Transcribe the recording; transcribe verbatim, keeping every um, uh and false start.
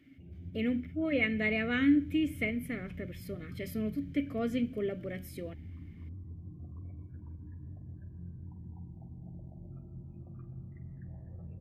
e non puoi andare avanti senza l'altra persona, cioè sono tutte cose in collaborazione.